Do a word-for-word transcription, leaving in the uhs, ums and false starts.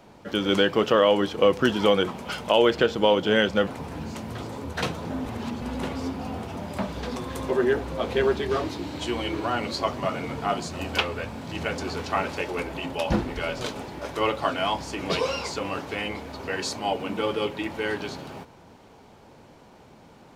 That Coach Hart always uh, preaches on it. Always catch the ball with your hands. Never. Over here, uh, camera take Robinson. Julian, Ryan was talking about, and obviously you know that defenses are trying to take away the deep ball from you guys. Go to Carnell, seemed like a similar thing. It's a very small window though, deep there. Just